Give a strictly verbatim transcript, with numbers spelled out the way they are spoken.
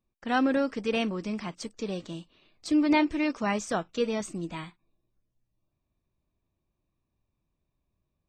그러므로 그들의 모든 가축들에게 충분한 풀을 구할 수 없게 되었습니다.